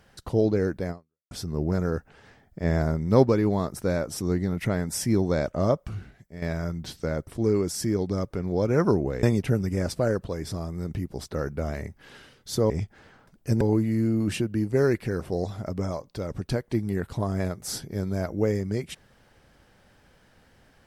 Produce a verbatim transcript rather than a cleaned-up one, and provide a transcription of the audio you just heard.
It's cold air down in the winter, and nobody wants that, so they're going to try and seal that up, and that flue is sealed up in whatever way. Then you turn the gas fireplace on, and then people start dying. So, and so you should be very careful about uh, protecting your clients in that way. Make sure